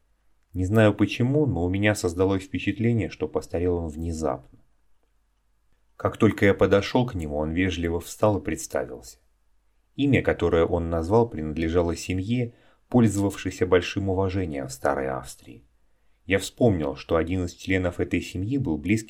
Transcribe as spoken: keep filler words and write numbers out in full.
Не знаю почему, но у меня создалось впечатление, что постарел он внезапно. Как только я подошел к нему, он вежливо встал и представился. Имя, которое он назвал, принадлежало семье, пользовавшейся большим уважением в Старой Австрии. Я вспомнил, что один из членов этой семьи был близким